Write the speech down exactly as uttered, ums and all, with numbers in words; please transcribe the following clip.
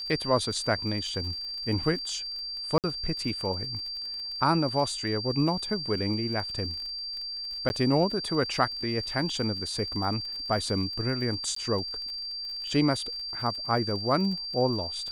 It was a stagnation in which, full of pity for him, Anne of Austria would not have willingly left him. But in order to attract the attention of the sick man by some brilliant stroke, she must have either won or lost.